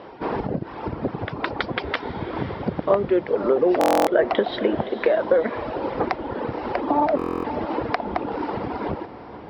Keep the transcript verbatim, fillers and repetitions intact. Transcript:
How did the little ones like to sleep together? Oh.